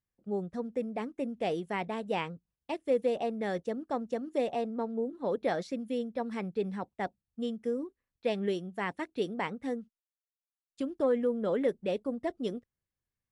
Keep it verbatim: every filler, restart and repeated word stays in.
nguồn thông tin đáng tin cậy và đa dạng. S V V N chấm com chấm V N mong muốn hỗ trợ sinh viên trong hành trình học tập, nghiên cứu, rèn luyện và phát triển bản thân. Chúng tôi luôn nỗ lực để cung cấp những